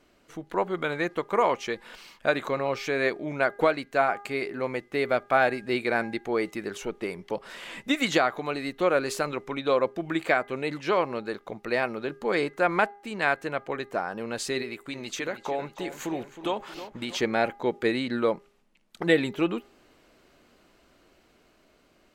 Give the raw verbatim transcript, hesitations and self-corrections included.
Fu proprio Benedetto Croce a riconoscere una qualità che lo metteva a pari dei grandi poeti del suo tempo. Di Di Giacomo l'editore Alessandro Polidoro ha pubblicato nel giorno del compleanno del poeta Mattinate napoletane, una serie di quindici racconti, frutto, dice Marco Perillo nell'introduzione,